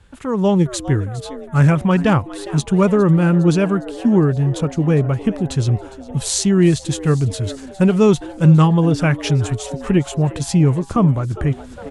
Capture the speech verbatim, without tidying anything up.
After a long experience, I have my doubts as to whether a man was ever cured in such a way by hypnotism of serious disturbances and of those anomalous actions which the critics want to see overcome by the patient.